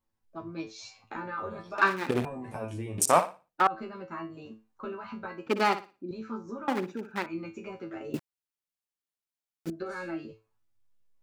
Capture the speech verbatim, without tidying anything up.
طب ماشي، أنا هاقول لك بقى أنا كده إحنا متعادلين صح؟ آه كده متعادلين، كل واحد بعد كده ليه فزورة ونشوف ه النتيجة هتبقى إيه. الدور عليّا.